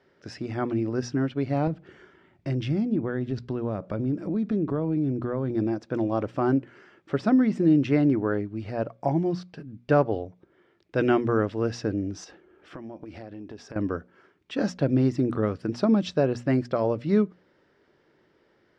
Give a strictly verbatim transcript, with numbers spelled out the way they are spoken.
to see how many listeners we have. And January just blew up. I mean, we've been growing and growing, and that's been a lot of fun. For some reason in January, we had almost double the number of listens from what we had in December. Just amazing growth, and so much that is thanks to all of you.